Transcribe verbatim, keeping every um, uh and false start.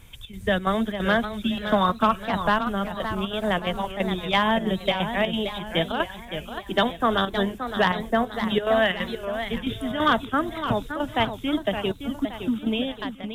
qui se demandent vraiment s'ils sont encore capables d'entretenir la maison familiale, le terrain, et cetera. Et donc, ils sont dans une situation où il y a euh, des décisions à prendre qui ne sont pas faciles parce qu'il y a beaucoup de souvenirs à tenir.